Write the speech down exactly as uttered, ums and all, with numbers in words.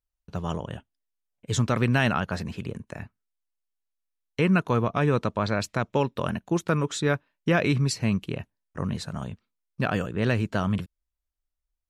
valoja. Ei sun tarvi näin aikaisin hiljentää. Ennakoiva ajotapa säästää polttoainekustannuksia ja ihmishenkiä, Roni sanoi, ja ajoi vielä hitaammin.